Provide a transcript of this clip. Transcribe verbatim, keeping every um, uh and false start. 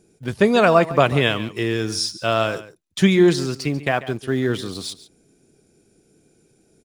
the thing that I like about him is uh, two years as a team captain, three years as a